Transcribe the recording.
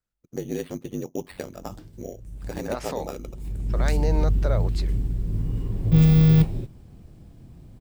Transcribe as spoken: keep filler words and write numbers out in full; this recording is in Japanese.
レギュレーション的に落ちちゃうんだな。もう使えないカードになるんだ。来年になったら落ちる。